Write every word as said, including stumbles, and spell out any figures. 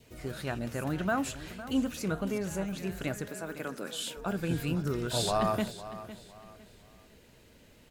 Que realmente eram irmãos, ainda por cima com dez anos de diferença. Eu pensava que eram dois. Ora, bem-vindos. Olá.